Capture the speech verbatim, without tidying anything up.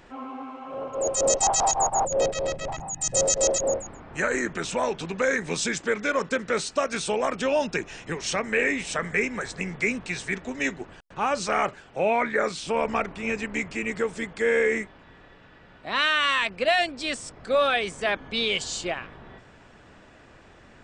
E aí, pessoal, tudo bem? Vocês perderam a tempestade solar de ontem. Eu chamei, chamei, mas ninguém quis vir comigo. Azar! Olha só a marquinha de biquíni que eu fiquei. Ah, grandes coisas, bicha!